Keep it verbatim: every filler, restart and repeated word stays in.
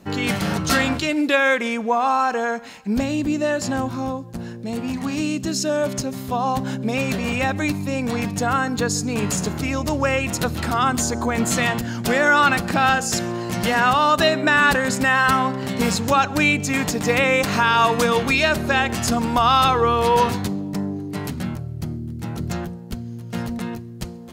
Keep drinking dirty water, and maybe there's no hope. Maybe we deserve to fall. Maybe everything we've done just needs to feel the weight of consequence. And we're on a cusp. Yeah, all that matters now is what we do today. How will we affect tomorrow?